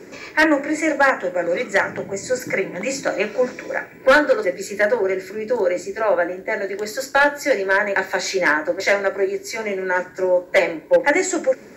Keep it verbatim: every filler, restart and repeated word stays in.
hanno preservato e valorizzato questo scrigno di storia e cultura. Quando il visitatore, il fruitore, si trova all'interno di questo spazio rimane affascinato, c'è una proiezione in un altro tempo. Adesso